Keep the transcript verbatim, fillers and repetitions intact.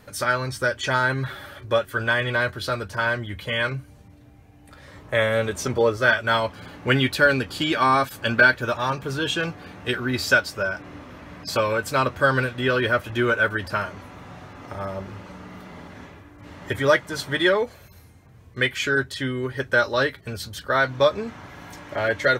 silence that chime, but for ninety-nine percent of the time you can. And it's simple as that. Now, when you turn the key off and back to the on position, it resets that. So it's not a permanent deal, you have to do it every time. Um, if you like this video, make sure to hit that like and subscribe button. I try to